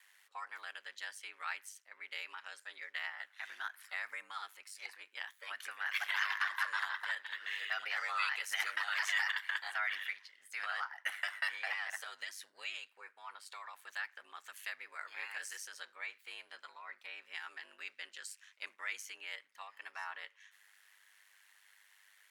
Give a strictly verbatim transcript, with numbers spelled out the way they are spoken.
partner letter that Jesse writes every day. My husband, your dad. Every month. Every month, excuse yeah. me. Yeah, thank Once you. Once a month. Once a month. Yeah. That'll be every a week is too much. It's already preaching. It's doing but, a lot. Yeah, so this week we want to start off with like the month of February yes. because this is a great theme that the Lord gave him, and we've been just embracing it, talking about it.